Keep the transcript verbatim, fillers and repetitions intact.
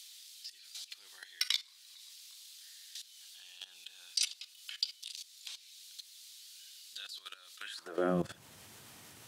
See if I can put it right here. And uh, that's what uh, pushes the valve.